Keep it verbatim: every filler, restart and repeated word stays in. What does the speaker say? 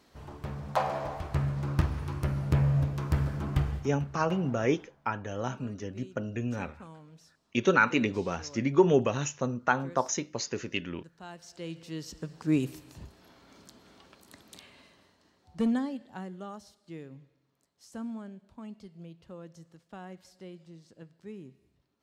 Yang paling baik adalah menjadi pendengar. Itu nanti deh gue bahas. Jadi gue mau bahas tentang toxic positivity dulu. The night I lost you, someone pointed me towards the five stages of grief.